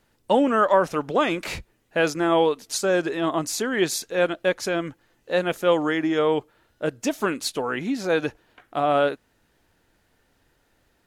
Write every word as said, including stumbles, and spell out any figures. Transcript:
owner Arthur Blank has now said on Sirius X M N F L Radio a different story. He said, uh,